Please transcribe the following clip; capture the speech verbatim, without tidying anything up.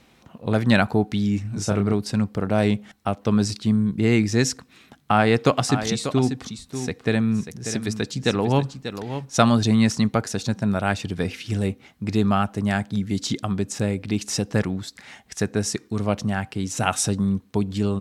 levně nakoupí, za dobrou cenu prodají a to mezi tím je jejich zisk. A je to asi, přístup, je to asi přístup, se kterým, se kterým si vystačíte dlouho. vystačíte dlouho. Samozřejmě s ním pak začnete narážet ve chvíli, kdy máte nějaký větší ambice, kdy chcete růst, chcete si urvat nějaký zásadní podíl